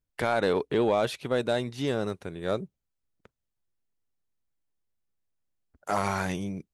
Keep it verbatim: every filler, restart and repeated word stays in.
Cara, eu, eu acho que vai dar Indiana, tá ligado? Ah, em-